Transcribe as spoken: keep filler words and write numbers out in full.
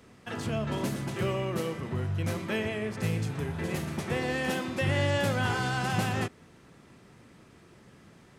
Trouble, you're overworking them, there's danger lurking in them, their eyes.